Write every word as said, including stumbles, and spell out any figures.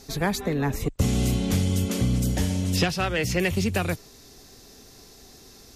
desgaste en la ciudad. Ya sabes, se necesita